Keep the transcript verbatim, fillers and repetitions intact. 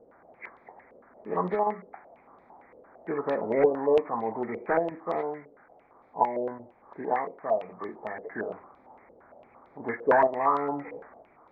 See what I'm doing? Give it that one look. I'm going to do the same thing on the outside of the boot back here. I'm just drawing lines